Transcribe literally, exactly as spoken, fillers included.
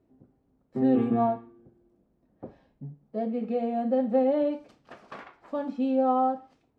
für immer. Denn wir gehen den Weg von hier